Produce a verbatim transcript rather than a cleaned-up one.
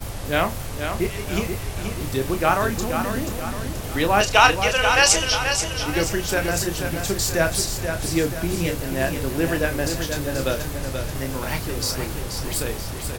Yeah, yeah. He, he, he, he did what God already told him to do. Realized God had given him a message. He go preach that message, and he took steps to be obedient in that and deliver that message to Nineveh, and then miraculously, we're saved.